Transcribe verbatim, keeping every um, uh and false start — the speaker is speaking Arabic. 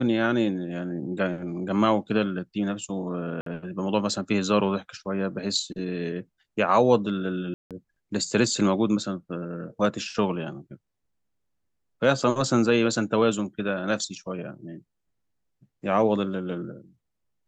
يعني يعني نج- نجمعه كده التيم نفسه، آه، يبقى الموضوع مثلا فيه هزار وضحك شوية، بحيث آه، يعوض ال- ال- الاسترس الموجود مثلا في وقت الشغل يعني كده. فيحصل مثلا زي مثلا توازن كده نفسي شوية يعني، يعوض ال- ال- ال-